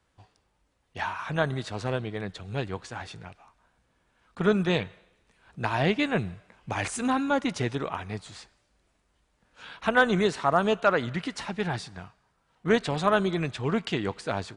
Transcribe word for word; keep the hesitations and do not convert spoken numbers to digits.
야, 하나님이 저 사람에게는 정말 역사하시나 봐. 그런데 나에게는 말씀 한마디 제대로 안 해주세요. 하나님이 사람에 따라 이렇게 차별하시나? 왜 저 사람에게는 저렇게 역사하시고